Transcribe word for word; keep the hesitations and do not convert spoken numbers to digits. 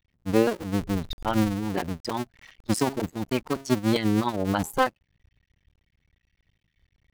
deux virgule trois millions d'habitants qui sont confrontés quotidiennement au massacre